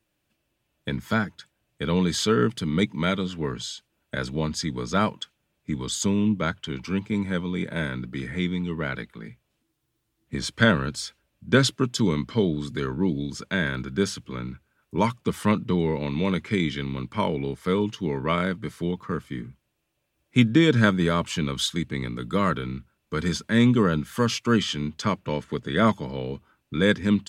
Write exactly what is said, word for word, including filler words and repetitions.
In fact, it only served to make matters worse, as once he was out, he was soon back to drinking heavily and behaving erratically. His parents, desperate to impose their rules and discipline, locked the front door on one occasion when Paolo failed to arrive before curfew. He did have the option of sleeping in the garden, but his anger and frustration, topped off with the alcohol, led him